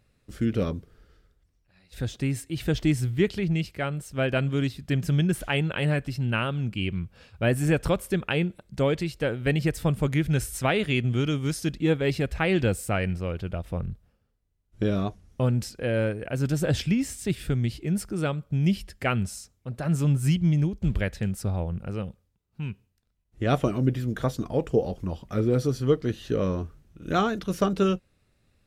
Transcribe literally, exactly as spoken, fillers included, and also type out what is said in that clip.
gefühlt haben. Ich verstehe es ich versteh's wirklich nicht ganz, weil dann würde ich dem zumindest einen einheitlichen Namen geben. Weil es ist ja trotzdem eindeutig, da, wenn ich jetzt von Forgiveness zwei reden würde, wüsstet ihr, welcher Teil das sein sollte davon. Ja. Und äh, also das erschließt sich für mich insgesamt nicht ganz. Und dann so ein sieben-Minuten-Brett hinzuhauen. Also, hm. Ja, vor allem auch mit diesem krassen Outro auch noch. Also es ist wirklich, äh, ja, interessante